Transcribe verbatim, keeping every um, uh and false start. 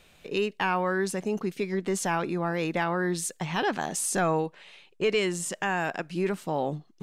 eight hours. I think we figured this out. You are eight hours ahead of us. So it is uh, a beautiful